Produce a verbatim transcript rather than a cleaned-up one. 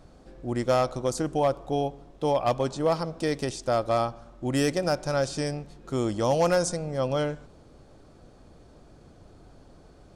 우리가 그것을 보았고 또 아버지와 함께 계시다가 우리에게 나타나신 그 영원한 생명을